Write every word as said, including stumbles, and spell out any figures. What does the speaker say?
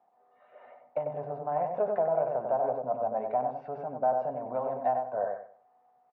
Entre sus maestros cabe resaltar a los norteamericanos Susan Batson y William Esper.